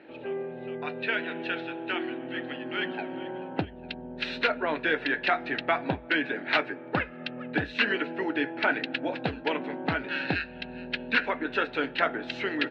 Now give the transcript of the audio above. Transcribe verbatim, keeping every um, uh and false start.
I tell your chest and damn it big when you know you can't. Step round there for your captain, Batman beard, let him have it. They see me in the field, they panic, watch them run up and panic. Dip up your chest, turn cabbage, swing with